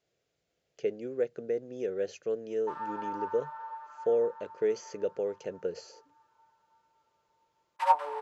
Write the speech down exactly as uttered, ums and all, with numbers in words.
Can YOU recommend Me A Restaurant near Unilever four Acres Singapore Campus